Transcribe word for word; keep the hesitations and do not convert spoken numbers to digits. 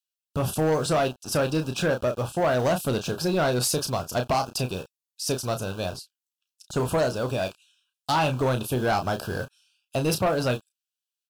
before, so I so I did the trip, but before I left for the trip, because you know it was six months. I bought the ticket six months in advance. So before that, I was like, okay, like I am going to figure out my career, and this part is like